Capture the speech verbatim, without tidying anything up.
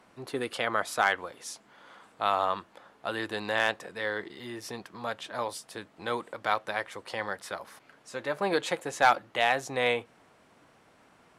into the camera sideways. Um, other than that, there isn't much else to note about the actual camera itself. So definitely go check this out, Dasne